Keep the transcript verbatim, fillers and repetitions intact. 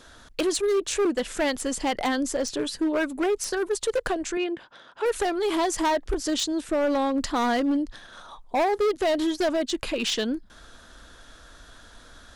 It is really true that Frances had ancestors who were of great service to the country, and her family has had positions for a long time, and all the advantages of education.